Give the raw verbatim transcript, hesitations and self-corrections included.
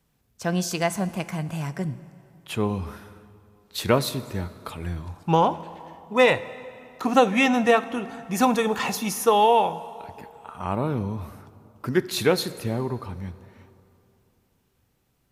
정희 씨가 선택한 대학은? 저 지라시 대학 갈래요. 뭐? 왜? 그보다 위에 있는 대학도 네 성적이면 갈 수 있어. 아, 알아요. 근데 지라시 대학으로 가면